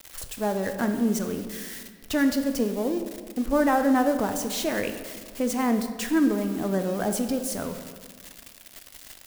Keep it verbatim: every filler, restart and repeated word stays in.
rather uneasily, turned to the table and poured out another glass of sherry, his hand trembling a little as he did so.